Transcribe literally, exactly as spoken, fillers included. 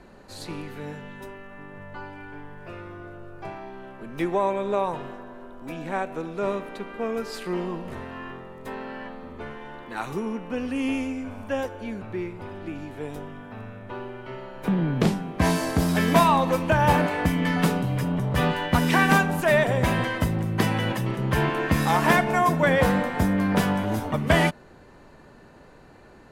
Deceiving. We knew all along we had the love to pull us through. Now who'd believe that you'd be leaving? And more than that, I cannot say I have no way of making